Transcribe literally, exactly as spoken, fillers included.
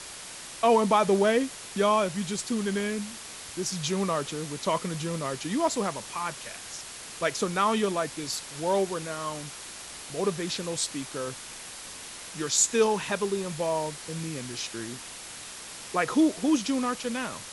Oh, and by the way, y'all, if you're just tuning in, this is June Archer. We're talking to June Archer. You also have a podcast. Like, so now you're like this world-renowned motivational speaker. You're still heavily involved in the industry. Like, who who's June Archer now?